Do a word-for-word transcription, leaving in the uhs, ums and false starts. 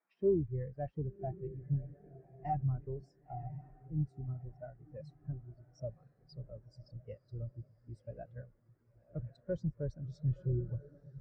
show you here is actually the fact that you can add modules um, into modules that already exist, kind of using submodules. So this is a Git, so don't be confused by that term. Okay, so first things first, I'm just going to show you what